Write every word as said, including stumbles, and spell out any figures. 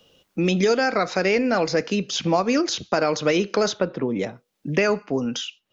Millora referent als equips mòbils per als vehicles patrulla: deu punts.